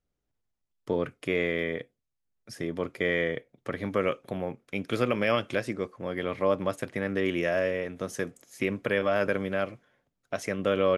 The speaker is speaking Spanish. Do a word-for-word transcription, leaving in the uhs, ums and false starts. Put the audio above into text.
Porque, sí, porque, por ejemplo, lo- como incluso los Mega Man clásicos, como que los Robot Master tienen debilidades, entonces siempre va a terminar haciéndolo